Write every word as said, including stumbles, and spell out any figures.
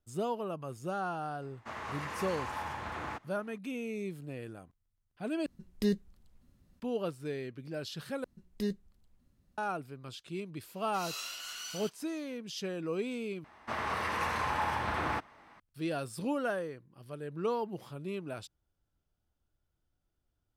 זור למזל, למצוא, והמגיב נעלם. אני מפור הזה בגלל שחלק ומשקיעים בפרט רוצים שאלוהים ויעזרו להם, אבל הם לא מוכנים להשתתף.